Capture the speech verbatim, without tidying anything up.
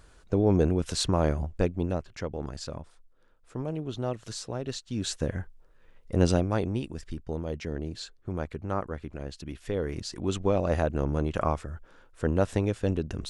The woman, with a smile, begged me not to trouble myself, for money was not of the slightest use there, and as I might meet with people in my journeys whom I could not recognize to be fairies, it was well I had no money to offer, for nothing offended them